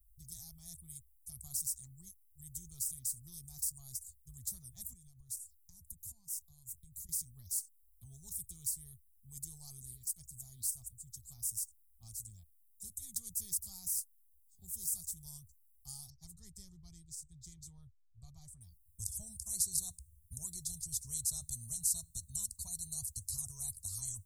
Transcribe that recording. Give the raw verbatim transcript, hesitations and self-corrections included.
to get add my equity kind of process and re- redo those things to really maximize the return on equity numbers at the cost of increasing risk. And we'll look at those here when we do a lot of the expected value stuff in future classes uh, to do that. Hope you enjoyed today's class. Hopefully it's not too long. Uh, have a great day, everybody. This has been James Orr. Bye-bye for now. With home prices up, mortgage interest rates up, and rents up, but not quite enough to counteract the higher